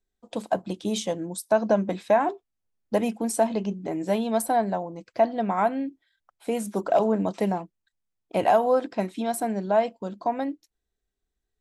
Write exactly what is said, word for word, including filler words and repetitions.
نحطه في ابلكيشن مستخدم بالفعل، ده بيكون سهل جدا. زي مثلا لو نتكلم عن فيسبوك، اول ما طلع الاول كان في مثلا اللايك والكومنت